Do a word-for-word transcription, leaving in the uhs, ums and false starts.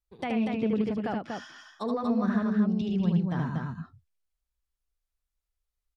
time kita boleh cakap Allah memahami diri wanita.